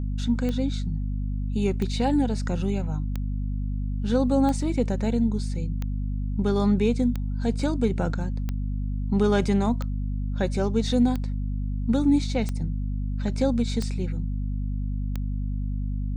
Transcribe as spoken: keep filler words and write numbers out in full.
хорошенькая женщина. Ее печально расскажу я вам. Жил-был на свете татарин Гусейн. Был он беден, хотел быть богат. Был одинок, хотел быть женат. Был несчастен, хотел быть счастливым.